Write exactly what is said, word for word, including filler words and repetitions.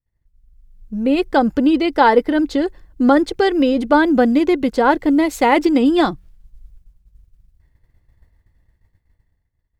में कंपनी दे कार्यक्रम च मंच पर मेजबान बनने दे बिचार कन्नै सैह्ज नेईं आं।